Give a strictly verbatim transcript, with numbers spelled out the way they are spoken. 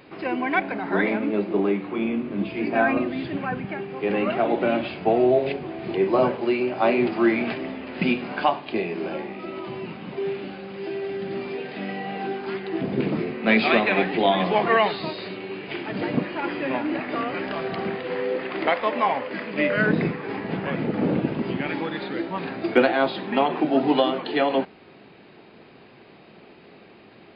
And we're not going to hurt him. Green is the lay queen, and she is has, in a calabash bowl, a lovely ivory pikake lei. Nice round of applause. Walk around. I'd like to talk to him, that's all. Back up now. You gotta go this way. I'm going to ask Nakubuhula Keanu.